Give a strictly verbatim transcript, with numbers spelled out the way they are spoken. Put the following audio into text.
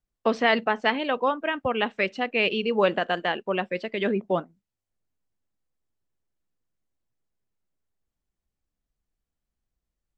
O sea, el pasaje lo compran por la fecha que ida y vuelta, tal, tal, por la fecha que ellos disponen.